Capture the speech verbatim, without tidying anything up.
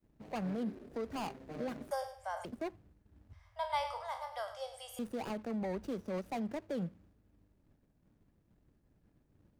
Quảng Ninh, Phú Thọ, Lạng Sơn và Vĩnh Phúc. Năm nay cũng là năm đầu tiên vê xê i công bố chỉ số xanh cấp tỉnh.